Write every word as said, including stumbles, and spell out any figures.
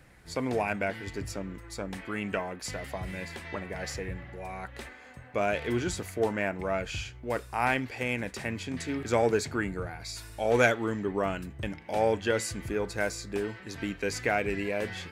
Some of the linebackers did some some green dog stuff on this when a guy stayed in the block, but it was just a four-man rush. What I'm paying attention to is all this green grass, all that room to run, and all Justin Fields has to do is beat this guy to the edge,